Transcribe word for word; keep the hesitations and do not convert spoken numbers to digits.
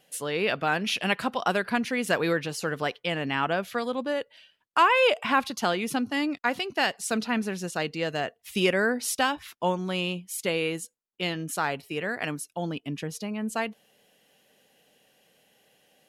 a bunch, and a couple other countries that we were just sort of like in and out of for a little bit. I have to tell you something. I think that sometimes there's this idea that theater stuff only stays inside theater, and it was only interesting inside.